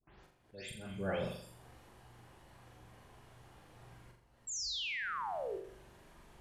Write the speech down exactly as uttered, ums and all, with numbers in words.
like an umbrella.